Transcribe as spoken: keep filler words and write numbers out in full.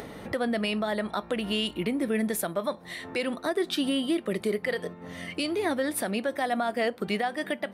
வந்த மேம்பாலம் அப்படியே இடிந்து விழுந்த சம்பவம் பெரும் அதிர்ச்சியை ஏற்படுத்தியிருக்கிறது. இந்தியாவில் சமீப காலமாக புதிதாக கட்ட